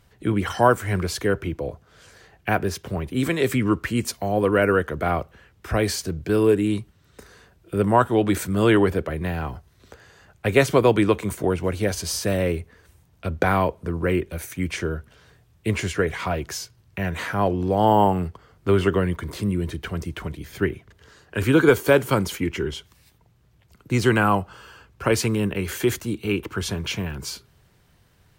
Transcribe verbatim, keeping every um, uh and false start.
It would be hard for him to scare people at this point. Even if he repeats all the rhetoric about price stability, the market will be familiar with it by now. I guess what they'll be looking for is what he has to say about the rate of future interest rate hikes and how long those are going to continue into twenty twenty-three. And if you look at the Fed funds futures, these are now pricing in a fifty-eight percent chance